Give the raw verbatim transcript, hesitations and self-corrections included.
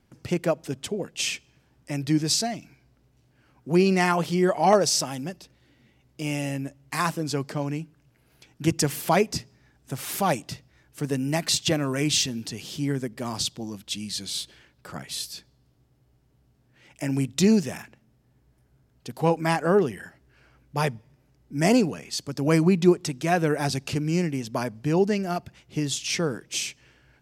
pick up the torch and do the same. We now hear our assignment in Athens, Oconee, get to fight the fight for the next generation to hear the gospel of Jesus Christ. And we do that, to quote Matt earlier, by many ways. But the way we do it together as a community is by building up his church